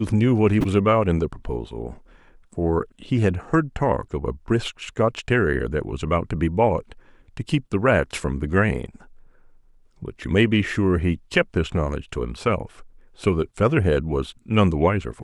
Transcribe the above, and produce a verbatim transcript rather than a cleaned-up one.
knew what he was about in the proposal, for he had heard talk of a brisk Scotch terrier that was about to be bought to keep the rats from the grain. But you may be sure he kept this knowledge to himself, so that Featherhead was none the wiser for